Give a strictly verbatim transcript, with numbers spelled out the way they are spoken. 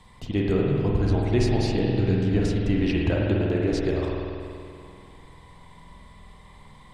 Tylédone représente l'essentiel de la diversité végétale de Madagascar.